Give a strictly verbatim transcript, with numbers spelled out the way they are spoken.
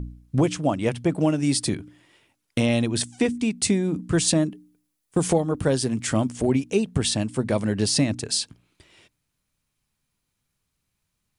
Which one? You have to pick one of these two. And it was fifty-two percent for former President Trump, forty-eight percent for Governor DeSantis.